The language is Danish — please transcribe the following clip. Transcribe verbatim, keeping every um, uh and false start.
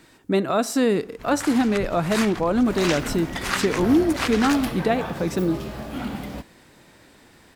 Men også, også det her med at have nogle rollemodeller til, til unge kvinder i dag, for eksempel.